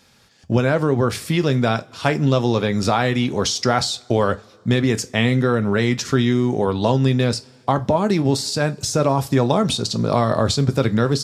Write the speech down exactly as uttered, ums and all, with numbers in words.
Whenever we're feeling that heightened level of anxiety or stress, or maybe it's anger and rage for you or loneliness, our body will set, set off the alarm system. Our, our sympathetic nervous